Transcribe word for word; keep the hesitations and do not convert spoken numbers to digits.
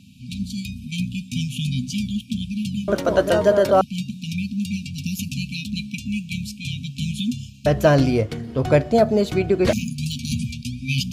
पता चल जाता है तो आप पहचान लिए। तो करते हैं अपने इस वीडियो के